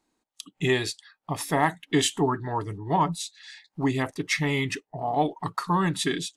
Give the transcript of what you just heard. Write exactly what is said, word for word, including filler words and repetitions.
is a fact is stored more than once, we have to change all occurrences